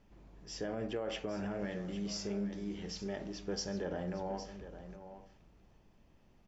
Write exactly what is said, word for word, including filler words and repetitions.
Samuel George Bonham and Lee Seng Gee has met this person that I know of